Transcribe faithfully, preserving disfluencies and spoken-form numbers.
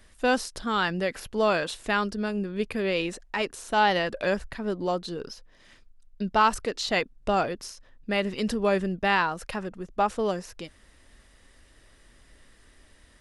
First time the explorers found among the Vickery's eight-sided earth-covered lodges and basket-shaped boats made of interwoven boughs covered with buffalo skin.